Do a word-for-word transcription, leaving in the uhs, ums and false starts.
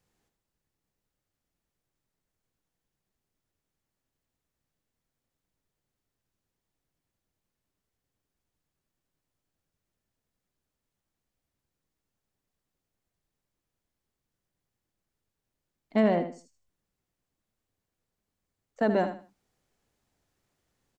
Evet, tabii.